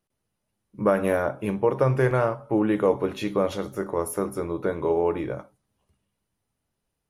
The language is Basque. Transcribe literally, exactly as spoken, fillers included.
Baina, inportanteena publikoa poltsikoan sartzeko azaltzen duten gogo hori da.